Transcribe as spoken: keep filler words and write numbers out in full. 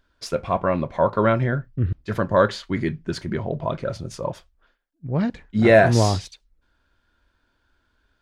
that pop around the park around here, mm-hmm. different parks. We could, this could be a whole podcast in itself. What? Yes. I'm lost.